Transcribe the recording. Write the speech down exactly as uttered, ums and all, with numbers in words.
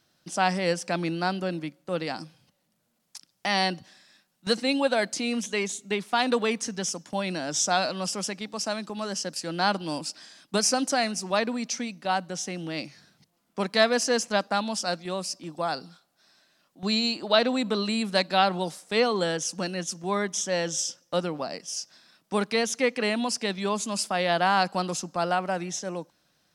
mensaje es Caminando en Victoria. And the thing with our teams, they, they find a way to disappoint us. Nuestros equipos saben cómo decepcionarnos. But sometimes, why do we treat God the same way? Porque a veces tratamos a Dios igual. We, why do we believe that God will fail us when His word says otherwise? Porque es que creemos que Dios nos fallará cuando su palabra dice lo